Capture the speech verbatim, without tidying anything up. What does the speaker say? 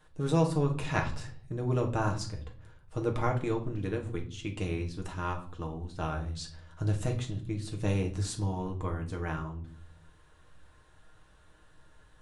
There was also a cat in a willow basket, from the partly opened lid of which she gazed with half-closed eyes, and affectionately surveyed the small birds around.